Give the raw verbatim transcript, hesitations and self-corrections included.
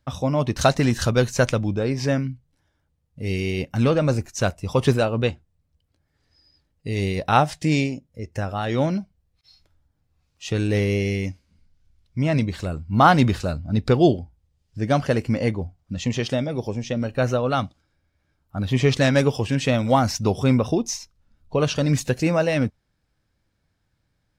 האחרונות התחלתי להתחבר קצת לבודהיזם. אני לא יודע מה זה קצת, יכול להיות שזה הרבה. אהבתי את הרעיון של מי אני בכלל, מה אני בכלל, אני פירור. זה גם חלק מאגו. אנשים שיש להם אגו חושבים שהם מרכז העולם. אנשים שיש להם אגו חושבים שהם once דורכים בחוץ, כל השכנים מסתכלים עליהם.